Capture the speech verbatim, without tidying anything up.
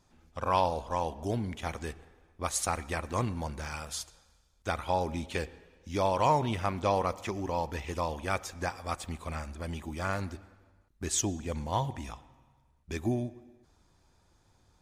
راه را گم کرده و سرگردان مانده است، در حالی که یارانی هم دارد که او را به هدایت دعوت می کنند و می گویند به سوی ما بیا. بگو